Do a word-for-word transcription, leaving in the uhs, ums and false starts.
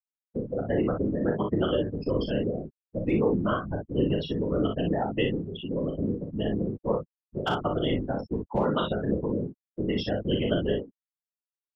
ולכן אם אתם באמת רוצים לרדת את שורש העניין, תבינו מה הטריגר שגורם לכם לאבד את זה, שגורם לכם לתכנן ולפעול. חברים, תעשו כל מה שאתם יכולים, כדי שהטריגר הזה